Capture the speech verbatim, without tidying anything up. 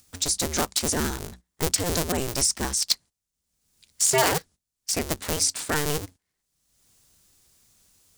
Rochester dropped his arm and turned away in disgust. "Sir," said the priest, frowning.